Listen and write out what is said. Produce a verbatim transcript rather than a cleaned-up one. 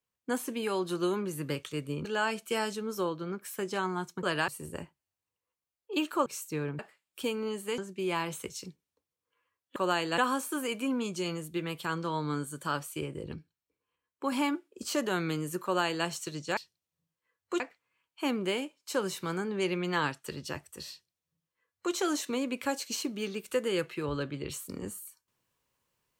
nasıl bir yolculuğun bizi beklediğini, hazırlığa ihtiyacımız olduğunu kısaca anlatmak olarak size. İlk olarak istiyorum. Kendinize bir yer seçin. Kolaylar, rahatsız edilmeyeceğiniz bir mekanda olmanızı tavsiye ederim. Bu hem içe dönmenizi kolaylaştıracak, bu hem de çalışmanın verimini arttıracaktır. Bu çalışmayı birkaç kişi birlikte de yapıyor olabilirsiniz.